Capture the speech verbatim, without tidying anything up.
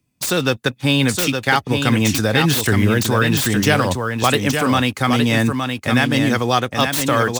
So the, the pain of so cheap capital coming into that industry or into our industry in general, a lot of infra money coming in, and that means you have a lot of upstarts